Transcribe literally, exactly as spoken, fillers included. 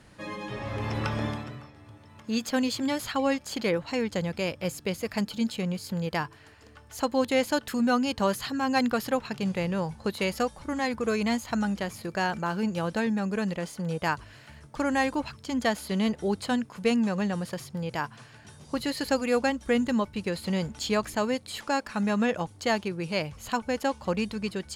이천이십 년 사월 칠일 화요일 저녁에 에스비에스 간추린 주요 뉴스입니다. 서부 호주에서 두 명이 더 사망한 것으로 확인된 후 호주에서 코로나십구로 인한 사망자 수가 사십팔 명으로 늘었습니다. 코로나십구 확진자 수는 오천구백 명을 넘어섰습니다. 호주 수석의료관 브랜든 머피 교수는 지역사회 추가 감염을 억제하기 위해 사회적 거리 두기 조치